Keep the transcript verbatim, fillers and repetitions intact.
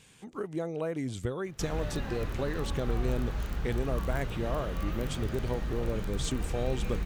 A number of young ladies, very talented uh, players coming in and in our backyard. You mentioned the Good Hope girl out of uh, Sioux Falls, but